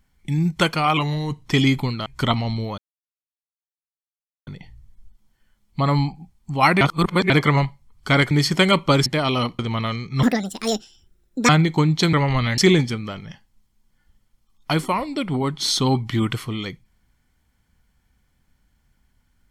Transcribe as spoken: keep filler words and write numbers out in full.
ఇంతకాలము తెలియకుండా క్రమము అని మనం వాడే కార్యక్రమం కరెక్ట్ నిశ్చితంగా పరిస్థితి అలా మనం దాన్ని కొంచెం క్రమం అని పరిశీలించాం దాన్ని. I found that word so beautiful. Like